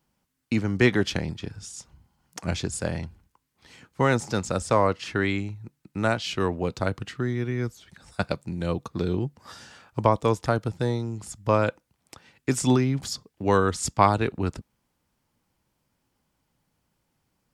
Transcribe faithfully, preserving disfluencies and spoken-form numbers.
even bigger changes, I should say. For instance, I saw a tree, not sure what type of tree it is because I have no clue about those type of things, but its leaves were spotted with